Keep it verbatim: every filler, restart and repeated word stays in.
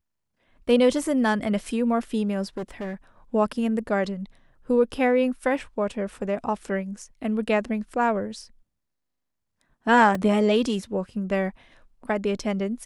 They noticed a nun and a few more females with her walking in the garden, who were carrying fresh water for their offerings and were gathering flowers. "Ah, there are ladies walking there," cried the attendants,